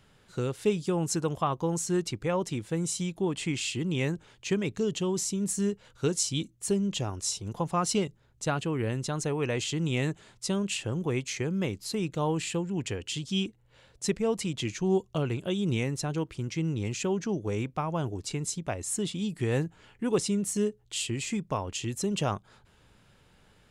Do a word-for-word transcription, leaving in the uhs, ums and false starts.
和费用自动化公司 Tipalti 分析过去十年全美各州薪资和其增长情况，发现加州人将在未来十年将成为全美最高收入者之一。Tipalti 指出，二零二一年加州平均年收入为八万五千七百四十亿元，如果薪资持续保持增长，